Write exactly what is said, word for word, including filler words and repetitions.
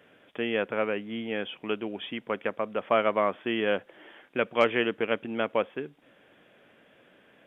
à travailler euh, sur le dossier pour être capable de faire avancer euh, le projet le plus rapidement possible.